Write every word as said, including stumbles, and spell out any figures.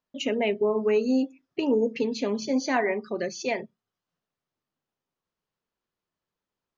全美国唯一并无贫穷线下人口的县。